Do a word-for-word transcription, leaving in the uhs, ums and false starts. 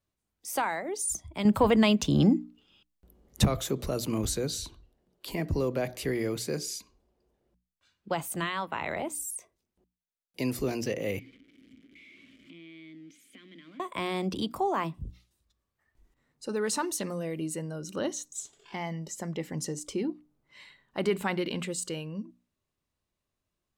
SARS and COVID nineteen, toxoplasmosis, campylobacteriosis, West Nile virus, influenza A, and salmonella, and E. coli. So there were some similarities in those lists and some differences too. I did find it interesting